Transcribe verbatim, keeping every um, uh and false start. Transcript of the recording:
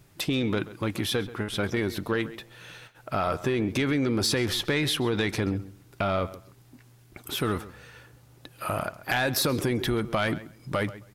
team, but like you said, Chris, I think it's a great uh, thing, giving them a safe space where they can uh, sort of uh, add something to it by by